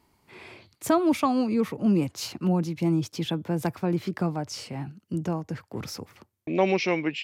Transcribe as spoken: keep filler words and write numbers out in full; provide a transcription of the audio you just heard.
Co muszą już umieć młodzi pianiści, żeby zakwalifikować się do tych kursów? No muszą być